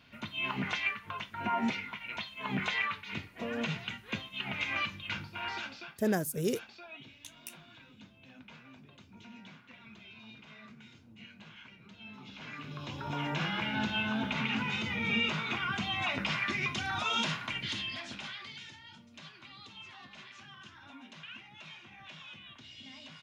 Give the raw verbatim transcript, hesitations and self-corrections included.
Tana tsaye